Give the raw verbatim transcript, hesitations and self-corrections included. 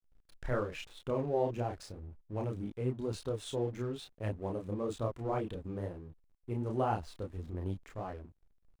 perished Stonewall Jackson, one of the ablest of soldiers and one of the most upright of men, in the last of his many triumphs.